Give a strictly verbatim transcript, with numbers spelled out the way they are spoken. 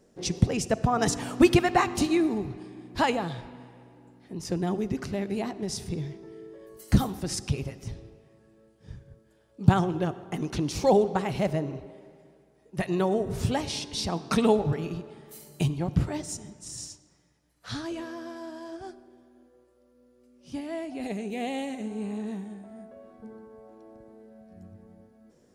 you placed upon us. We give it back to you. Hiya. And so now we declare the atmosphere confiscated, bound up and controlled by heaven, that no flesh shall glory in your presence. Hiya. Yeah, yeah, yeah, yeah.